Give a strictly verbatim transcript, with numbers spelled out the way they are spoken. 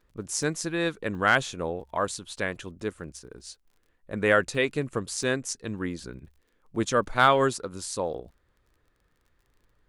But sensitive and rational are substantial differences, and they are taken from sense and reason, which are powers of the soul.